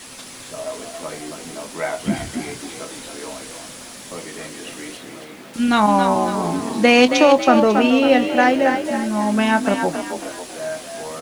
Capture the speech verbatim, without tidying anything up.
So I would tell you, you know, graph and pH studies are the only probably dangerous research. No, de hecho, cuando vi el tráiler no me atrapó.